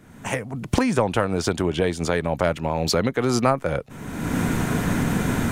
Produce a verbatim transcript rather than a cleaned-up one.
Hey, please don't turn this into a Jason Satan on Patrick Mahomes segment, because this is not that.